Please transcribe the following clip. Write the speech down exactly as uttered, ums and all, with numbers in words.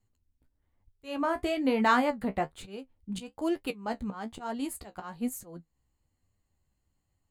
તેમાં તે નિર્ણાયક ઘટક છે જે કુલ કિંમતમાં ચાલીસ ટકા હિસ્સો